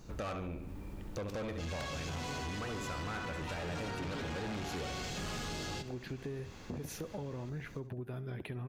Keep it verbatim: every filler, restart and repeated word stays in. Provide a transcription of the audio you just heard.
ตอนต้นๆที่ผมบอกไว้นะไม่สามารถตัดสินใจอะไรได้จริงๆและผมไม่ได้มีส่วนوجود حس آرامش و بودن در کنار